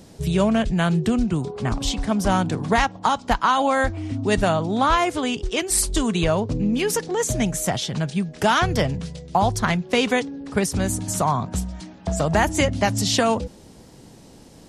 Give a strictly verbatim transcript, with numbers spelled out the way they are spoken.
Fiona Nandundu. Now, she comes on to wrap up the hour with a lively in-studio music listening session of Ugandan all-time favorite Christmas songs. So that's it. That's the show.